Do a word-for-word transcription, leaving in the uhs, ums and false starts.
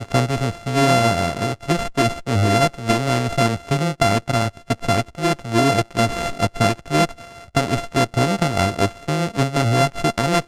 Das haben Sie schon viel Schriftlich gehört, wenn ein so ein Filmbeitrag gezeigt wird, wo etwas erzeugt wird, dann ist der Ton dann offen und man hört so alle